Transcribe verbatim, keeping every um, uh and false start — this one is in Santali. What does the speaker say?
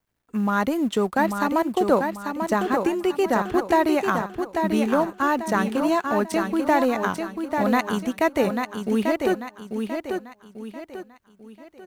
ᱢᱟᱨᱮᱱ ᱡᱚᱜᱟᱲ ᱥᱟᱢᱟᱱ ᱠᱚᱫᱚ ᱡᱟᱦᱟᱸ ᱛᱤᱱ ᱨᱮᱜᱮ ᱨᱟᱹᱯᱩᱫ ᱫᱟᱲᱮᱭᱟᱜᱼᱟ, ᱵᱤᱞᱚᱢ ᱟᱨ ᱡᱟᱸᱜᱮ ᱨᱮᱭᱟᱜ ᱚᱡᱮ ᱦᱩᱭ ᱫᱟᱲᱮᱭᱟᱜᱼᱟ᱾ ᱚᱱᱟ ᱤᱫᱤ ᱠᱟᱛᱮ ᱩᱭᱦᱟᱹᱨ ᱫᱚ